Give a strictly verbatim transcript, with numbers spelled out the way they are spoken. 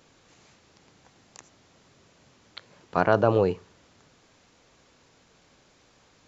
пора домой